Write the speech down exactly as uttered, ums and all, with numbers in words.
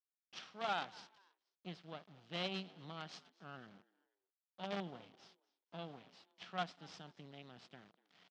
Trust is what they must earn. Always, always. Trust is something they must earn.